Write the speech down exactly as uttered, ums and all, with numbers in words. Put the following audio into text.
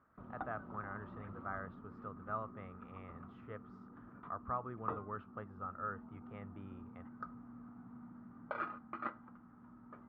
At that point, our understanding of the virus was still developing, and ships are probably one of the worst places on Earth you can be in.